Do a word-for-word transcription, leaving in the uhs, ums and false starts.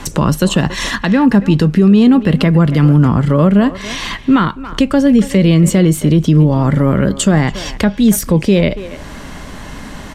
risposta, cioè abbiamo capito più o meno perché guardiamo un horror, ma che cosa differenzia le serie tv horror? Cioè capisco che